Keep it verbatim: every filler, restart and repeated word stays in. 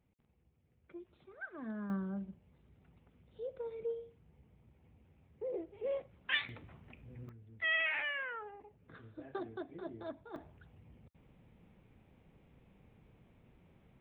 Good job. Hey, buddy.